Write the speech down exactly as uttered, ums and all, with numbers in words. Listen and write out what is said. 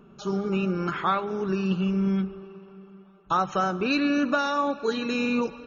من حولهم أفبالباطل